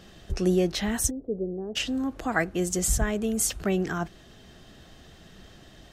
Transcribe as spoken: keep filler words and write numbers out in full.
Adjacent to the national park is the Siding Spring Observatory.